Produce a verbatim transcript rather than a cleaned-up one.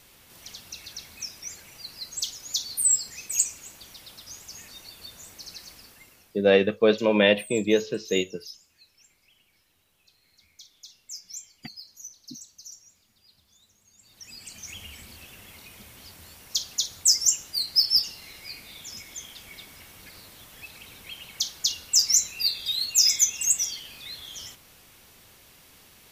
E daí depois meu médico envia as receitas.